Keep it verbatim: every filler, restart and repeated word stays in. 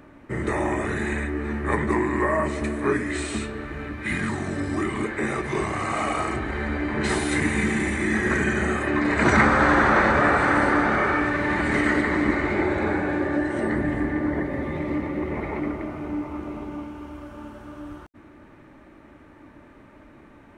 And I am the last face you will ever see.